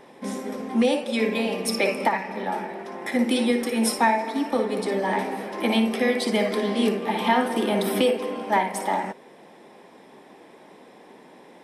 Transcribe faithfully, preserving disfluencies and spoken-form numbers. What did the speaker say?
Make your day spectacular. Continue to inspire people with your life and encourage them to live a healthy and fit lifestyle.